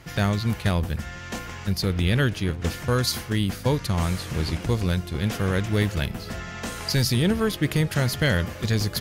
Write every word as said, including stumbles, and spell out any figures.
thousand Kelvin. And so the energy of the first free photons was equivalent to infrared wavelengths. Since the universe became transparent, it has